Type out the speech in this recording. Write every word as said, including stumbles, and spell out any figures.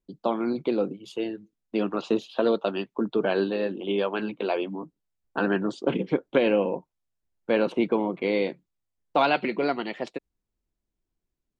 el tono en el que lo dicen, digo, no sé si es algo también cultural del, del idioma en el que la vimos, al menos, pero, pero sí, como que toda la película maneja este